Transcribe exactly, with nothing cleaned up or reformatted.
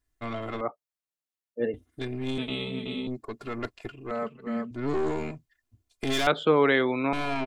No, la verdad. Debí encontrarla aquí rápido. Era sobre unos